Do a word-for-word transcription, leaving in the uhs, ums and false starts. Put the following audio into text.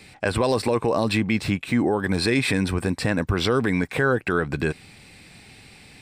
as well as local L G B T Q organizations with intent of preserving the character of the district.